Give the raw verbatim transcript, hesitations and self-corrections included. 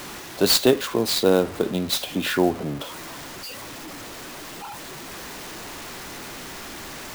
The stitch will serve but needs to be shortened.